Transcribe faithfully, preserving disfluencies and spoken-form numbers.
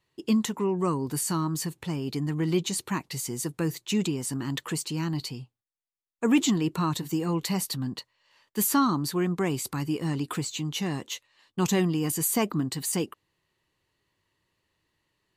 the integral role the Psalms have played in the religious practices of both Judaism and Christianity. Originally part of the Old Testament, the Psalms were embraced by the early Christian Church, not only as a segment of sacred